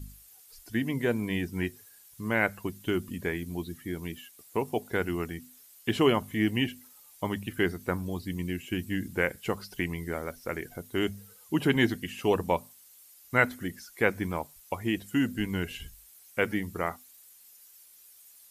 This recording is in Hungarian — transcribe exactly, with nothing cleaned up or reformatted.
streamingen nézni, mert hogy több idei mozifilm is fel fog kerülni, és olyan film is, ami kifejezetten mozi minőségű, de csak streamingen lesz elérhető. Úgyhogy nézzük is sorba. Netflix, keddi nap, a hét főbűnös, Edinburgh.